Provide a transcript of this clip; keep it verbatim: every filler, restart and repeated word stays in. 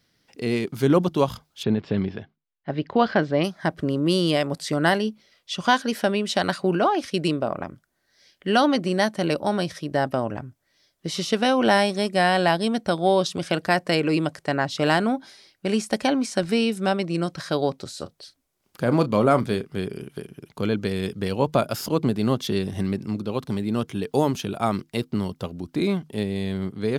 ולא בטוח שנצא מזה. הוויכוח הזה, הפנימי, האמוציונלי, שוכח לפעמים שאנחנו לא היחידים בעולם. לא מדינת הלאום היחידה בעולם. וששווה אולי רגע להרים את הראש מחלקת האלוהים הקטנה שלנו, ולהסתכל מסביב מה מדינות אחרות עושות. קיימות בעולם, וכולל באירופה, עשרות מדינות שהן מוגדרות כמדינות לאום של עם אתנו-תרבותי, ויש